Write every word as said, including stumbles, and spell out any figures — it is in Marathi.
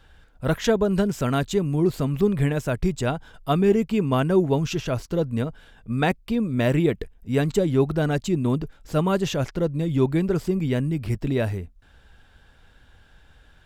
रक्षाबंधन सणाचे मूळ समजून घेण्यासाठीच्या अमेरिकी मानववंशशास्त्रज्ञ मॅककिम मॅरियट यांच्या योगदानाची नोंद समाजशास्त्रज्ञ योगेंद्र सिंग यांनी घेतली आहे.